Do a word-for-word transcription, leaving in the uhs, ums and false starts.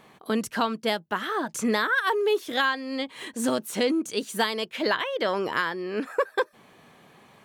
Und kommt der Bart nah an mich ran, so zünd ich seine Kleidung an.